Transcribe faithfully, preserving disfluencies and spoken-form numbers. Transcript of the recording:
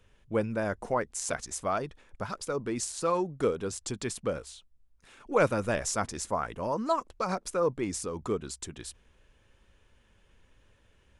When they're quite satisfied, perhaps they'll be so good as to disperse. Whether they're satisfied or not, perhaps they'll be so good as to disperse.